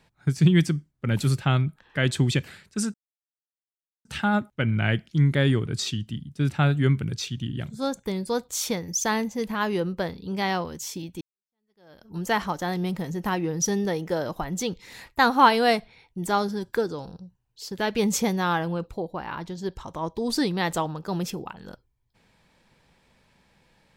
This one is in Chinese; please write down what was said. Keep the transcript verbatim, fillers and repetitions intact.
因为这本来就是他该出现，这是他本来应该有的栖地，这是他原本的栖地样子。说等于说浅山是他原本应该要有的栖地，这个我们在好家里面可能是他原生的一个环境，但后来因为你知道是各种时代变迁啊，人为破坏啊，就是跑到都市里面来找我们，跟我们一起玩了。